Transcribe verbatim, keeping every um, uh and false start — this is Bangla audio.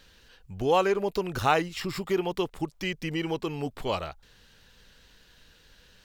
বোয়ালের মতন ঘাই, শুশুকের মতো ফুর্তি, তিমির মতন মুখফোয়ারা